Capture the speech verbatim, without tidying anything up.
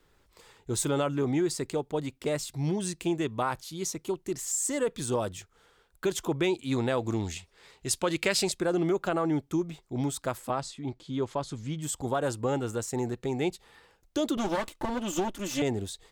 Eu sou Leonardo Leomil, esse aqui é o podcast Música em Debate e esse aqui é o terceiro episódio, Kurt Cobain e o Neo Grunge. Esse podcast é inspirado no meu canal no YouTube, o Música Fácil, em que eu faço vídeos com várias bandas da cena independente, tanto do rock como dos outros gêneros.